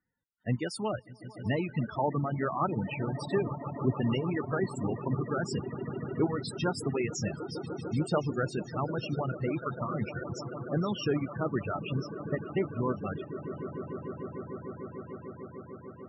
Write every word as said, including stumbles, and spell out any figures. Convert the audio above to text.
And guess what? Now you can call them on your auto insurance, too, with the Name Your Price rule from Progressive. It works just the way it sounds. You tell Progressive how much you want to pay for car insurance, and they'll show you coverage options that fit your budget.